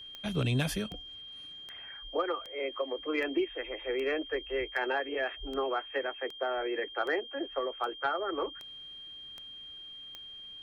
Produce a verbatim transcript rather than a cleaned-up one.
don Ignacio? Bueno, eh, como tú bien dices, es evidente que Canarias no va a ser afectada directamente, solo faltaba, ¿no?